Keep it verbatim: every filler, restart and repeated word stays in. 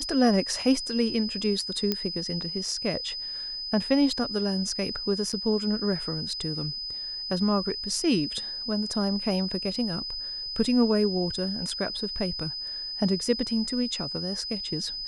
Mister Lennox hastily introduced the two figures into his sketch, and finished up the landscape with a subordinate reference to them, as Margaret perceived when the time came for getting up, putting away water and scraps of paper, and exhibiting to each other their sketches.